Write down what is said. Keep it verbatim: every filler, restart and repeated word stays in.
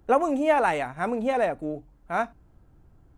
แล้วมึงเหี้ยอะไรอ่ะฮะมึงเหี้ยอะไรอ่ะกูฮะ